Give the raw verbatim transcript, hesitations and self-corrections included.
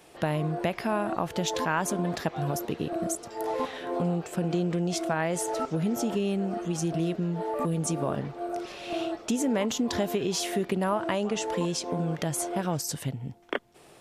beim Bäcker, auf der Straße und im Treppenhaus begegnest. Und von denen du nicht weißt, wohin sie gehen, wie sie leben, wohin sie wollen. Diese Menschen treffe ich für genau ein Gespräch, um das herauszufinden.